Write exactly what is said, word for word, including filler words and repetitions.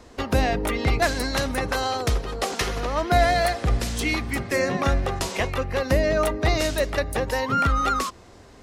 జీవితే